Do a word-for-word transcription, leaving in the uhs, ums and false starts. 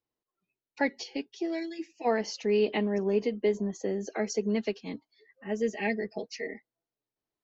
Particularly forestry and related businesses are significant, as is agriculture.